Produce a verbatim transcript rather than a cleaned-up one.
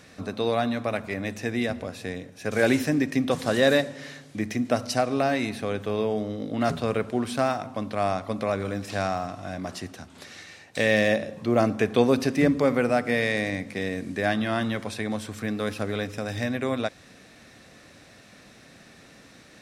de todo el año para que en este día pues se, se realicen distintos talleres, distintas charlas y sobre todo un, un acto de repulsa contra, contra la violencia eh, machista. Eh, durante todo este tiempo es verdad que, que de año a año pues seguimos sufriendo esa violencia de género. En la